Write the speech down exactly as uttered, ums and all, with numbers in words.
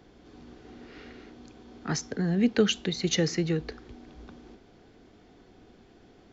останови то что сейчас идет